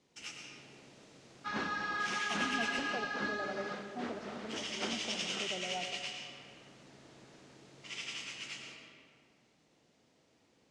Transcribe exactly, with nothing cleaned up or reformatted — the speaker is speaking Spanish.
Al mismo tiempo, destaco la valorización de los encuentros alumnos con el mundo del debate.